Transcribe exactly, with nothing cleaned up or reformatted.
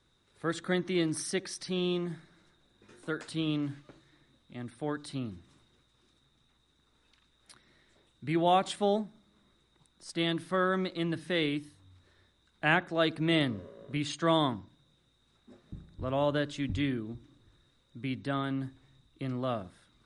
First Corinthians sixteen, thirteen, and fourteen. Be watchful, stand firm in the faith, act like men, be strong. Let all that you do be done in love.